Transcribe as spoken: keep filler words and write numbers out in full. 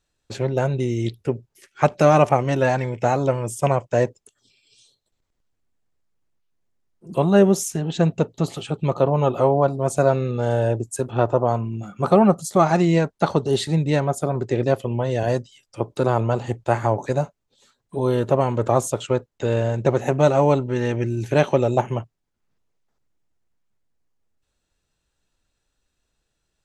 الشغل اللي عندي توب، حتى بعرف اعملها، يعني متعلم الصنعة بتاعتها. والله بص يا باشا، انت بتسلق شوية مكرونة الأول مثلا. آه، بتسيبها طبعا. مكرونة بتسلقها عادي، هي بتاخد عشرين دقيقة مثلا، بتغليها في المية عادي، تحط لها الملح بتاعها وكده. وطبعا بتعصق شوية. آه، انت بتحبها الأول ب- بالفراخ ولا اللحمة؟